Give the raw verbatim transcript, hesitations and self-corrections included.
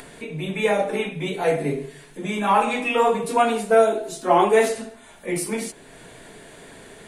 B B R three, B I three. We నాలుగిట్లో which one is the strongest? It means